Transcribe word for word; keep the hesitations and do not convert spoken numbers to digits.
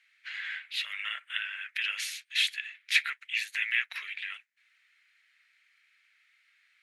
Sonra e, biraz işte çıkıp izlemeye koyuluyorsun.